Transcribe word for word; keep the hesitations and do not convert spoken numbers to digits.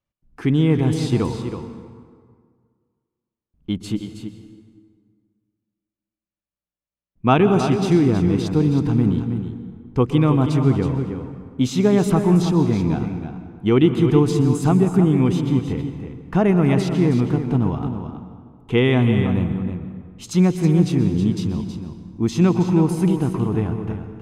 国枝史郎。いち、丸橋中也召し取りのために時の町奉行石ヶ谷左近将軍が与力同心さんびゃくにんを率いて彼の屋敷へ向かったのは慶安よねんしちがつにじゅうににちの丑の刻を過ぎた頃であった。